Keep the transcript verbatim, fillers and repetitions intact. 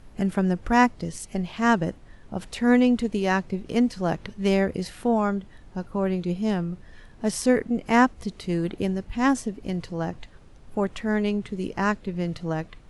and from the practice and habit of turning to the active intellect there is formed, according to him, a certain aptitude in the passive intellect for turning to the active intellect